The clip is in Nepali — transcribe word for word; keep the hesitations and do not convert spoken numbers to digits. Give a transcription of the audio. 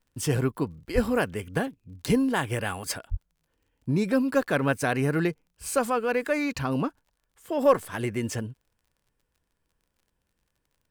मान्छेहरूको बेहोरा देख्दा घिन लागेर आउँछ। निगमका कर्मचारीहरूले सफा गरेकै ठाउँमा फोहोर फालिदिन्छन्।